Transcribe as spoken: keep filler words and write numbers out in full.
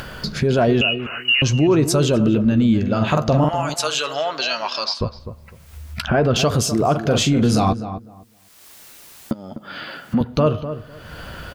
في يرجع يرجع مجبور يتسجل باللبنانيه لان حتى معه يتسجل هون بجامعه خاصه. هذا الشخص الاكثر شيء بزعل، مضطر